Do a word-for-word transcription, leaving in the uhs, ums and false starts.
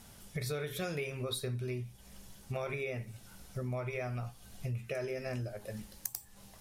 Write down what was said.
Its original name was simply Maurienne or Mauriana in Italian and Latin.